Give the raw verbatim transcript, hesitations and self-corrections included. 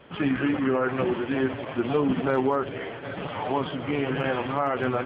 T V, you already know what it is. The news network. Once again, man, I'm higher than I